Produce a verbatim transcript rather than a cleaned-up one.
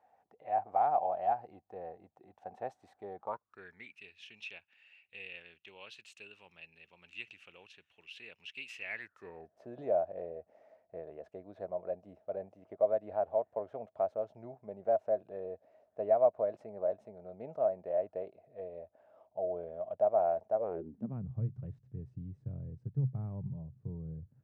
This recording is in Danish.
er, var og er et, et, et fantastisk godt medie, synes jeg. Det var også et sted, hvor man, hvor man virkelig får lov til at producere, måske særligt tidligere. Jeg skal ikke udtale mig om, hvordan de, hvordan de, det kan godt være, at de har et hårdt produktionspres også nu, men i hvert fald, da jeg var på Altinget, var Altinget noget mindre, end det er i dag. Og, og der var, der var, der var en høj drift, vil jeg sige, så, så det var bare om at få,